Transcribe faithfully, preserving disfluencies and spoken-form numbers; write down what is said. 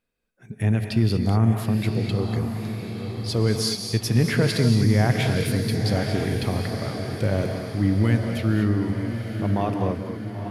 An N F T is a non-fungible token. So it's it's an interesting reaction, I think, to exactly what you're talking about. That we went through a model of